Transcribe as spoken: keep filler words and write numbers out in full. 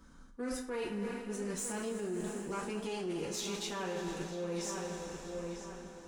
Ruth Brayton was in a sunny mood, laughing gaily as she chatted with the boys.